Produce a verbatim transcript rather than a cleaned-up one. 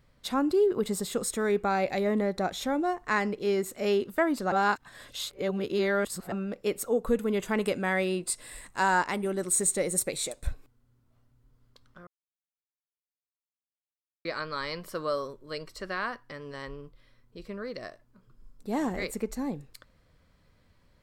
Chandi, which is a short story by Iona Dutt Sharma and is a very delightful. Um, it's awkward when you're trying to get married uh, and your little sister is a spaceship. Online, so we'll link to that and then you can read it. Yeah, Great. It's a good time.